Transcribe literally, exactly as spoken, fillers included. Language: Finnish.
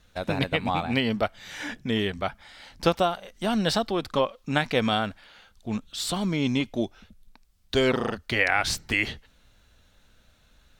ja tehdä niitä maaleja. Niinpä, niinpä. Tota, Janne, satuitko näkemään, kun Sami Niku törkeästi